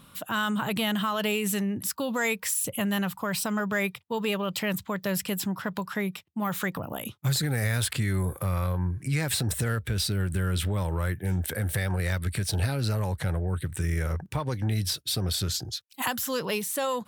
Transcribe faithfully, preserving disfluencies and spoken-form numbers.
Um, again, holidays and school breaks, and then, of course, summer break, we'll be able to transport those kids from Cripple Creek more frequently. I was going to ask you, um, you have some therapists that are there as well, right? And, and family advocates. And how does that all kind of work if the uh, public needs some assistance? Absolutely. So